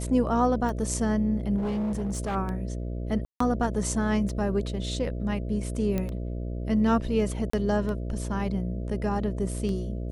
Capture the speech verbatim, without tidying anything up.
knew all about the sun and winds and stars, and all about the signs by which a ship might be steered, and Nauplius had the love of Poseidon, the god of the sea,